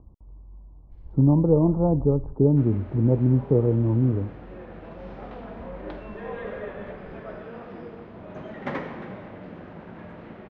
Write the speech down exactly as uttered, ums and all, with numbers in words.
Su nombre honra a George Grenville, primer ministro del Reino Unido.